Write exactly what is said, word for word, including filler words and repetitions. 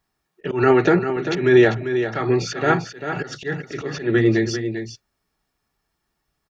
Egun hauetan, Wikimedia Commonsera argazkiak igotzen ibili naiz.